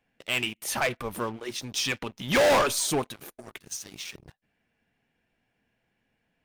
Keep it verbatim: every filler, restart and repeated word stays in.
any type of relationship with your sort of organization.